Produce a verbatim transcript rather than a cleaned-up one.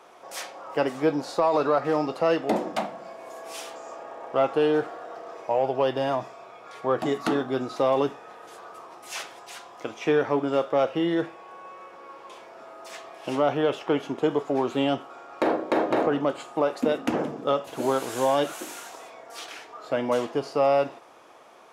Got it good and solid right here on the table. Right there, all the way down where it hits here, good and solid. Got a chair holding it up right here. And right here I screwed some two by fours in. And pretty much flexed that up to where it was right. Same way with this side.